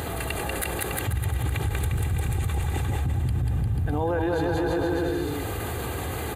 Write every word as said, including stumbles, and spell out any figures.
And all that is, is, is, is